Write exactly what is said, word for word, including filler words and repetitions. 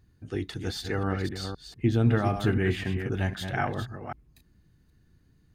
to the steroids. He's under observation for the next hour.